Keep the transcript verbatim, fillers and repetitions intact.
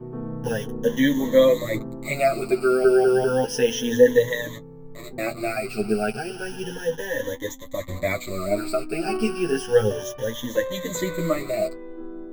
Like, a dude will go, like, hang out with a girl, girl say she's into him, and that night she'll be like, I invite you to my bed, like it's the fucking Bachelorette or something, I give you this rose. Like, she's like, you can sleep in my bed.